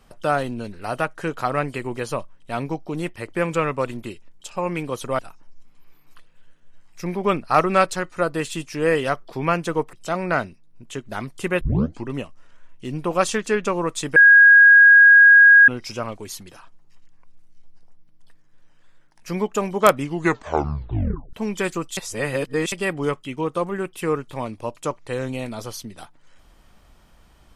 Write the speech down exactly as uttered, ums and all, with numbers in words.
닿아 있는 라다크 가란 계곡에서 양국군이 백병전을 벌인 뒤 처음인 것으로 알다. 중국은 아루나찰 프라데시주의 약 구만 제곱 짱란, 즉 남티벳을 부르며 인도가 실질적으로 지배를 주장하고 있습니다. 중국 정부가 미국의 반도 통제 조치 새 세계무역기구 더블유티오를 통한 법적 대응에 나섰습니다.